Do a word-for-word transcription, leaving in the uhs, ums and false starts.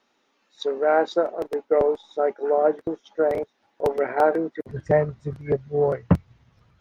Sarasa undergoes psychological strain over having to pretend to be a boy.